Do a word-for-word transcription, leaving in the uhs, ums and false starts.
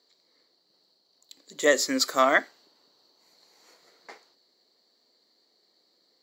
The Jetsons car.